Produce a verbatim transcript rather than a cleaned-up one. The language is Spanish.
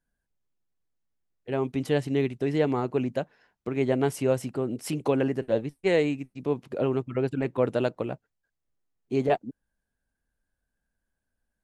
Era un pincher así negrito y se llamaba Colita porque ya nació así con sin cola literal. ¿Viste que hay tipo algunos perros que se le corta la cola? Y ella